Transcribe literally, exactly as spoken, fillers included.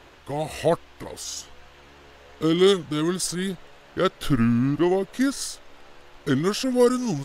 Ga hardt, ass. Eller, det vil si, jeg tror det var Kiss. Ellers så var det noen